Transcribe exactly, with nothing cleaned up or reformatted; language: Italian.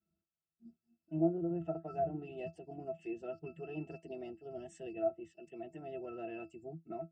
Un mondo dove far pagare un biglietto è come un'offesa, la cultura e l'intrattenimento devono essere gratis, altrimenti è meglio guardare la tivù, no?